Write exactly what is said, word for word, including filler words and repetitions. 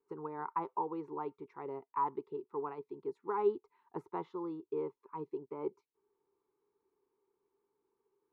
and where I always like to try to advocate for what I think is right, especially if I think that